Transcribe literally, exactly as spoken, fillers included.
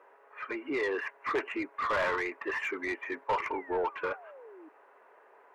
For years, Pretty Prairie distributed bottled water